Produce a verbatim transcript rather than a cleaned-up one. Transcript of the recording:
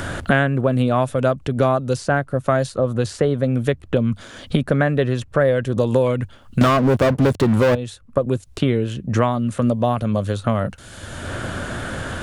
And when he offered up to God the sacrifice of the saving victim, he commended his prayer to the Lord, not with uplifted voice, but with tears drawn from the bottom of his heart.